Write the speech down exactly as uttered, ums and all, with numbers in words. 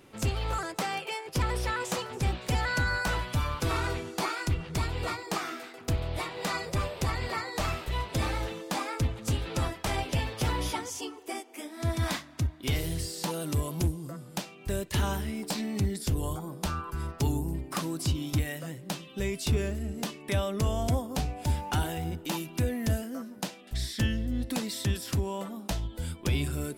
夜色落幕的太执着，不哭泣眼泪却掉落，爱一个人是对是错，为何